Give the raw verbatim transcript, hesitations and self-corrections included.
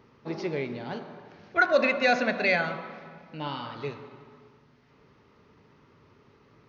ചോദിച്ചു കഴിഞ്ഞാൽ ഇവിടെ പൊതുവ്യത്യാസം എത്രയാ? നാല്.